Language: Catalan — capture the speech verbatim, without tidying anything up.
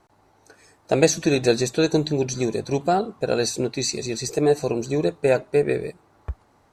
També s'utilitza el gestor de continguts lliure Drupal per a les notícies i el sistema de fòrums lliure P H P B B.